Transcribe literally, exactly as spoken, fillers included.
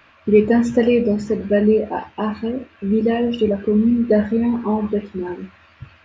Il est installé dans cette vallée à Arey, village de la commune d'Arrien-en-Bethmale.